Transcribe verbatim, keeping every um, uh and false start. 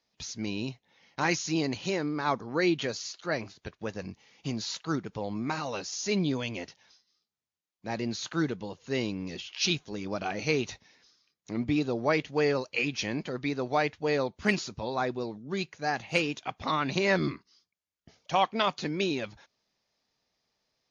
me! I see in him outrageous strength, but with an inscrutable malice sinewing it. That inscrutable thing is chiefly what I hate; and be the White Whale agent, or be the White Whale principal, I will wreak that hate upon him. Talk not to me of